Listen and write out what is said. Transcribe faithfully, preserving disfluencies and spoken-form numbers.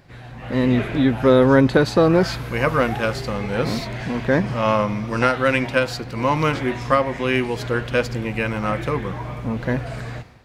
And you've, you've uh, run tests on this? We have run tests on this. Okay. Um, we're not running tests at the moment. We probably will start testing again in October. Okay.